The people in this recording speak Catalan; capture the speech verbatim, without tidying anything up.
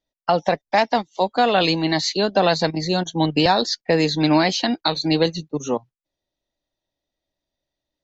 El tractat enfoca l'eliminació de les emissions mundials que disminueixen els nivells d'ozó.